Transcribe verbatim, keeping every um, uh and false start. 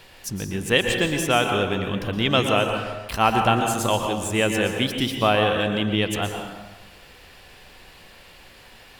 Wenn ihr selbstständig seid oder wenn ihr Unternehmer seid, gerade dann ist es auch sehr, sehr wichtig, weil, äh, nehmen wir jetzt einfach